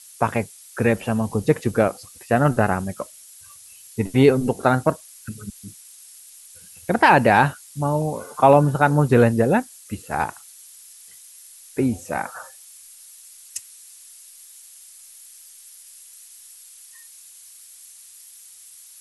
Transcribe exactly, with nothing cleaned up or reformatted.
pakai Grab sama Gojek juga di sana udah rame kok. Jadi untuk transport kereta ada, mau kalau misalkan mau jalan-jalan bisa. Bisa.